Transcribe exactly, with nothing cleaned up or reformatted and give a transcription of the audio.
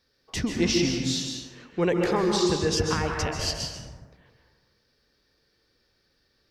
two issues when it comes to this eye test.